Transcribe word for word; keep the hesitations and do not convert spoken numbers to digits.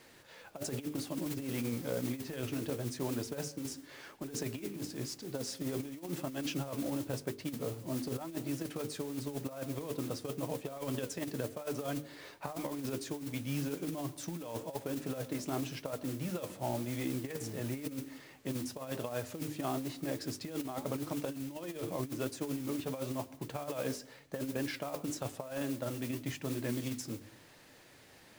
als Ergebnis von unseligen äh, militärischen Interventionen des Westens. Und das Ergebnis ist, dass wir Millionen von Menschen haben ohne Perspektive. Und solange die Situation so bleiben wird, und das wird noch auf Jahre und Jahrzehnte der Fall sein, haben Organisationen wie diese immer Zulauf, auch wenn vielleicht der Islamische Staat in dieser Form, wie wir ihn jetzt erleben, in zwei, drei, fünf Jahren nicht mehr existieren mag, aber dann kommt eine neue Organisation, die möglicherweise noch brutaler ist, denn wenn Staaten zerfallen, dann beginnt die Stunde der Milizen.